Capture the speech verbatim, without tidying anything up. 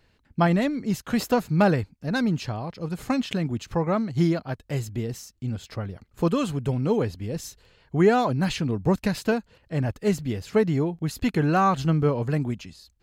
My name is Christophe Mallet, and I'm in charge of the French language program here at S B S in Australia. For those who don't know S B S, we are a national broadcaster, and at S B S Radio, we speak a large number of languages.